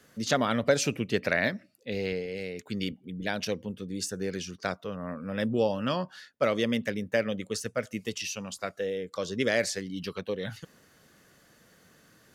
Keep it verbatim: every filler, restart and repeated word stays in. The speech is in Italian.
Diciamo hanno perso tutti e tre, e quindi il bilancio dal punto di vista del risultato non, non è buono, però ovviamente all'interno di queste partite ci sono state cose diverse, i giocatori